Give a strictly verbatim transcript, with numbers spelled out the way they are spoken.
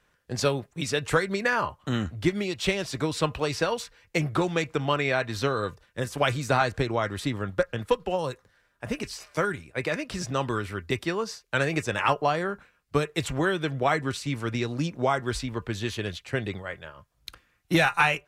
And so he said, trade me now. Mm. Give me a chance to go someplace else and go make the money I deserved. And that's why he's the highest paid wide receiver in, in football. It, I think it's thirty. Like I think his number is ridiculous, and I think it's an outlier, but it's where the wide receiver, the elite wide receiver position is trending right now. Yeah, I